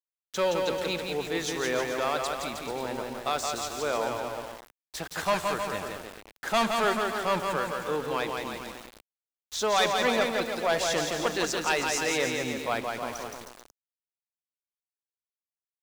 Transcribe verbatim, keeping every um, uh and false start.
told the people of Israel, God's people, and us as well, to comfort them. Comfort, comfort, O my people. So I bring up the question, what does Isaiah mean by comfort?